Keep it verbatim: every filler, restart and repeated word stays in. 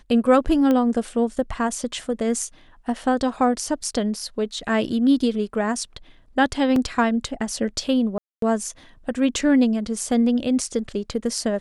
In groping along the floor of the passage for this, I felt a hard substance, which I immediately grasped, not having time to ascertain what it was, but returning and descending instantly to the surface.